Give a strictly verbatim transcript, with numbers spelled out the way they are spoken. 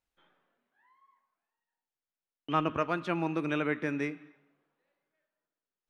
నన్ను ప్రపంచం ముందుకు నిలబెట్టింది.